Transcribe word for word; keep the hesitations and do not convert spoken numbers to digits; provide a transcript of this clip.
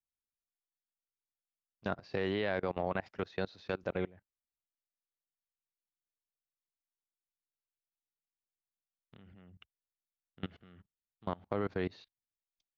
No, sería como una exclusión social terrible. Ujú, ujú. Bueno, ¿cuál preferís?